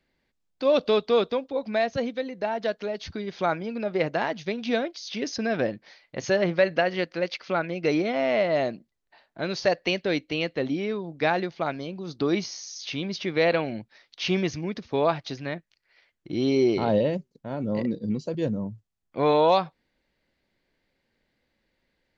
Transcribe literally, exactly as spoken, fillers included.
Tô, tô, tô, tô um pouco, mas essa rivalidade Atlético e Flamengo, na verdade, vem de antes disso, né, velho? Essa rivalidade de Atlético e Flamengo aí é anos setenta, oitenta ali, o Galo e o Flamengo, os dois times tiveram times muito fortes, né? Ah, E, é? Ah, não, eu não sabia não. ó,